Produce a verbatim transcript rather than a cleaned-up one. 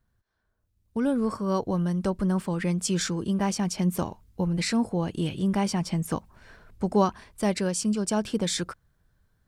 无论如何，我们都不能否认技术应该向前走，我们的生活也应该向前走。不过，在这新旧交替的时刻，